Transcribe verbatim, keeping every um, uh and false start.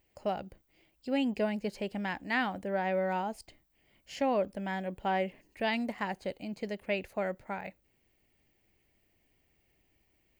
club. You ain't going to take him out now? the driver asked. Sure, the man replied, drawing the hatchet into the crate for a pry.